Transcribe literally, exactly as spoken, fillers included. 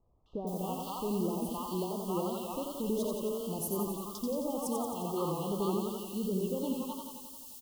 Canada, Finland, Latvia, check குடியரசு மற்றும் Slovakia ஆகிய நாடுகளில் இது மிகவும்